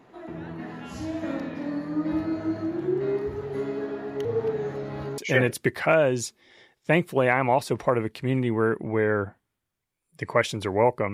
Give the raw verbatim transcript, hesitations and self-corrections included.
Sure. And it's because, thankfully, I'm also part of a community where where the questions are welcome.